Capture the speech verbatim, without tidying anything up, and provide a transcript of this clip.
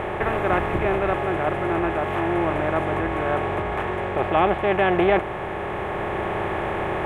मैं कराची के अंदर अपना घर बनाना चाहता हूँ और मेरा बजट जो है तो इस्लाम स्टेट एंड डियर